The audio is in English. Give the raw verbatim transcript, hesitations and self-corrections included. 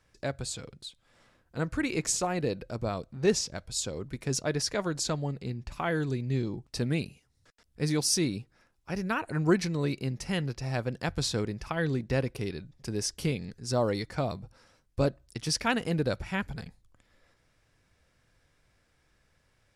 episodes. And I'm pretty excited about this episode because I discovered someone entirely new to me. As you'll see, I did not originally intend to have an episode entirely dedicated to this king, Zara Yaqub, but it just kind of ended up happening.